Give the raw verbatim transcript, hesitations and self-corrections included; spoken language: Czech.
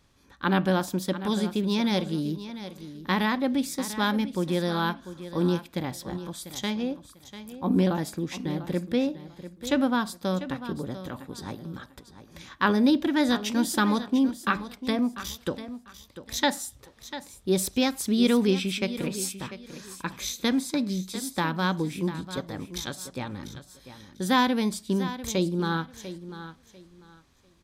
A nabila jsem se pozitivní energií a ráda bych se s vámi podělila o některé své postřehy, o milé slušné drby, třeba vás to taky bude trochu zajímat. Ale nejprve začnu samotným aktem křtu. Křest je spjat s vírou v Ježíše Krista a křtem se dítě stává božím dítětem, křesťanem. Zároveň s tím přejímá